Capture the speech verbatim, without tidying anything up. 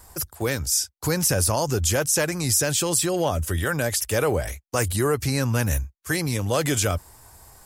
with Quince. Quince has all the jet-setting essentials you'll want for your next getaway, like European linen, premium luggage up.